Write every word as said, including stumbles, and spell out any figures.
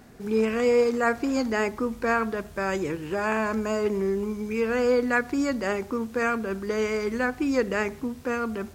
J'oublierai la fille d'un coupeur de paille, jamais n'oublierai la fille d'un coupeur de blé, la fille d'un coupeur de